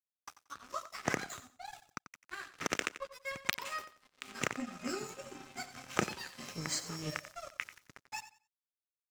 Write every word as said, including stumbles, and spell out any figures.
Nasıl?